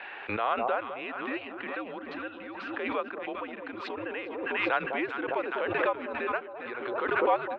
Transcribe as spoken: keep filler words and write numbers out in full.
நான் தான் நேத்தே என்கிட்ட ஒரிஜினல் லியூக் ஸ்கைவாக்கர் பொம்மை இருக்குன்னு சொன்னனே. நான் பேசுறப்ப அதை கண்டுக்காம இருந்தேன்னா எனக்கு கடுப்பாகுது.